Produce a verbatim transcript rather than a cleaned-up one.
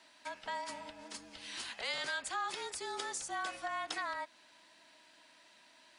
And I'm talking to myself at night.